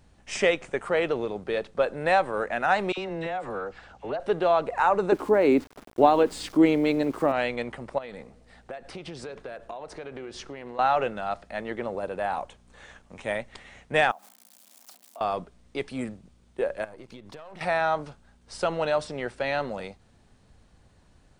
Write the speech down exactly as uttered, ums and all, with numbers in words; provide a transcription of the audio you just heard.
shake the crate a little bit, but never, and I mean never, let the dog out of the crate while it's screaming and crying and complaining. That teaches it that all it's got to do is scream loud enough, and you're going to let it out. Okay? Now, uh, if you uh, if you don't have someone else in your family